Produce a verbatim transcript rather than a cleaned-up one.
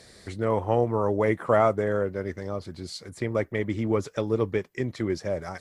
There's no home or away crowd there and anything else. It just it seemed like maybe he was a little bit into his head. I,